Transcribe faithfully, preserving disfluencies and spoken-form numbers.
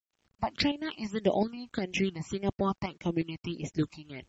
But China isn't the only country the Singapore tech community is looking at.